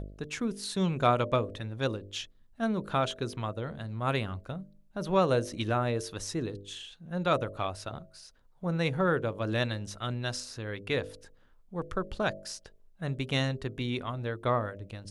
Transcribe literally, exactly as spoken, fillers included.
The truth soon got about in the village, and Lukashka's mother and Maryanka, as well as Elias Vasilich and other Cossacks, when they heard of Olenin's unnecessary gift, were perplexed and began to be on their guard against